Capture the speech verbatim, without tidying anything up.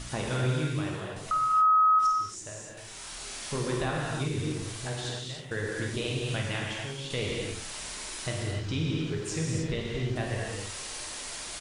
I owe you my life, he said, for without you I should never regain my natural shape, and indeed would soon have been beheaded.